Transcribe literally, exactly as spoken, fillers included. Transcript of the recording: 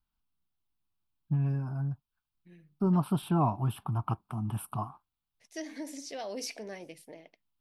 えー、普通の寿司は美味しくなかったんですか？普通の寿司は美味しくないですね。